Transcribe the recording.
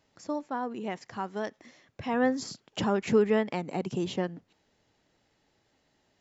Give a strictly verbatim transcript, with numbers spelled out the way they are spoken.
So far we have covered parents, child children and education.